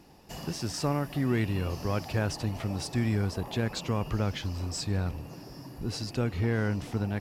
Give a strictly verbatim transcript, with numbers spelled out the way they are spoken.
This is Sonarchy Radio, broadcasting from the studios at Jack Straw Productions in Seattle. This is Doug Hare, and for the next